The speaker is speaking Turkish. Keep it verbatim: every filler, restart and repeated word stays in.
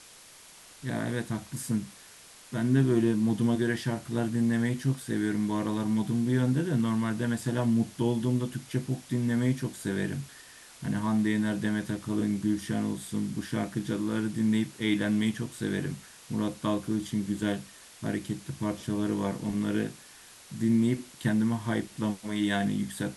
Ya evet, haklısın. Ben de böyle moduma göre şarkılar dinlemeyi çok seviyorum. Bu aralar modum bu yönde de, normalde mesela mutlu olduğumda Türkçe pop dinlemeyi çok severim. Hani Hande Yener, Demet Akalın, Gülşen olsun, bu şarkıcıları dinleyip eğlenmeyi çok severim. Murat Dalkılıç'ın güzel hareketli parçaları var. Onları dinleyip kendimi hype'lamayı, yani yükseltmeyi